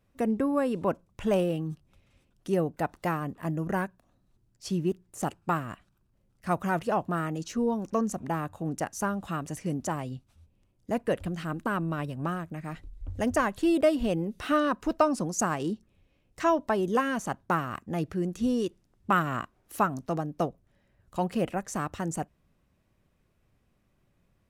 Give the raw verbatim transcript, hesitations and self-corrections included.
กันด้วยบทเพลงเกี่ยวกับการอนุรักษ์ชีวิตสัตว์ป่าข่าวคราวที่ออกมาในช่วงต้นสัปดาห์คงจะสร้างความสะเทือนใจและเกิดคำถามตามมาอย่างมากนะคะหลังจากที่ได้เห็นภาพผู้ต้องสงสัยเข้าไปล่าสัตว์ป่าในพื้นที่ป่าฝั่งตะวันตกของเขตรักษาพันธุ์สัตว์